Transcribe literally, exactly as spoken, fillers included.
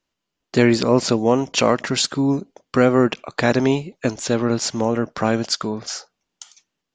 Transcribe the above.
There is also one charter school, Brevard Academy, and several smaller private schools.